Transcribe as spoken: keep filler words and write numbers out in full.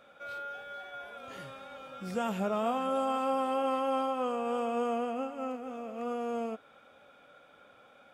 زهرا